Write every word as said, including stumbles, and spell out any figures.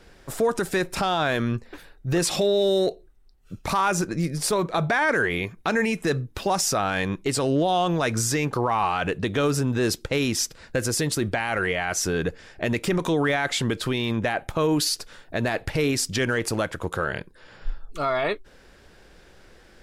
fourth or fifth time, this whole positive. So a battery underneath the plus sign is a long like zinc rod that goes into this paste that's essentially battery acid, and the chemical reaction between that post and that paste generates electrical current. All right.